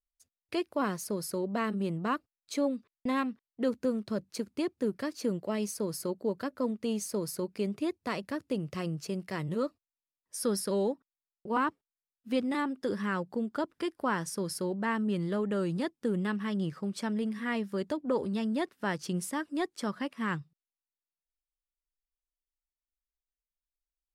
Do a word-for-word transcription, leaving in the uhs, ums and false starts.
Kết quả xổ số ba miền Bắc, Trung, Nam được tường thuật trực tiếp từ các trường quay xổ số của các công ty xổ số kiến thiết tại các tỉnh thành trên cả nước. Xổ số W A P Việt Nam tự hào cung cấp kết quả xổ số ba miền lâu đời nhất từ năm hai nghìn không trăm lẻ hai với tốc độ nhanh nhất và chính xác nhất cho khách hàng.